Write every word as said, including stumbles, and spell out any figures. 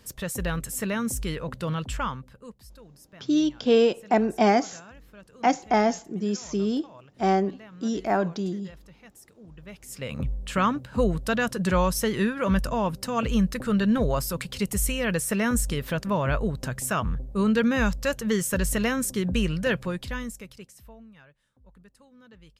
President Zelensky och Donald Trump uppstod P K M S, S S D C and E L D. Trump hotade att dra sig ur om ett avtal inte kunde nås och kritiserade Zelensky för att vara otacksam. Under mötet visade Zelensky bilder på ukrainska krigsfångar och betonade vikten